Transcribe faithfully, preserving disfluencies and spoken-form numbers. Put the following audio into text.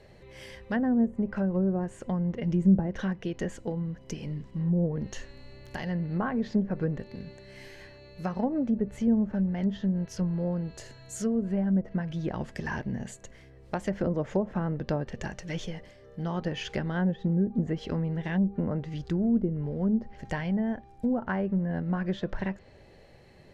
Mein Name ist Nicole Röbers und in diesem Beitrag geht es um den Mond, deinen magischen Verbündeten. Warum die Beziehung von Menschen zum Mond so sehr mit Magie aufgeladen ist, was er für unsere Vorfahren bedeutet hat, welche nordisch-germanischen Mythen sich um ihn ranken und wie du den Mond für deine ureigene magische Praxis